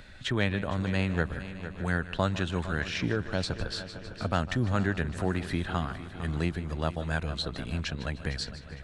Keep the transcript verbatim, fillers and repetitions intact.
Situated on the main river, where it plunges over a sheer precipice, about two hundred forty feet high, in leaving the level meadows of the ancient lake basin.